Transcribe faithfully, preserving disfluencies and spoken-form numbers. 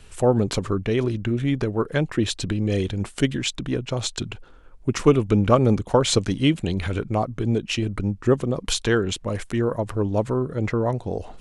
performance of her daily duty, there were entries to be made and figures to be adjusted, which would have been done in the course of the evening had it not been that she had been driven upstairs by fear of her lover and her uncle.